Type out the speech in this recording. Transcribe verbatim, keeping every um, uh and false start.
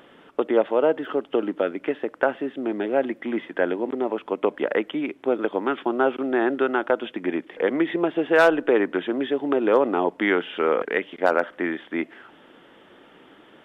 ότι αφορά τις χορτολιπαδικές εκτάσεις με μεγάλη κλίση, τα λεγόμενα βοσκοτόπια, εκεί που ενδεχομένως φωνάζουν έντονα κάτω στην Κρήτη. Εμείς είμαστε σε άλλη περίπτωση. Εμείς έχουμε Λεώνα, ο οποίος έχει χαρακτηριστεί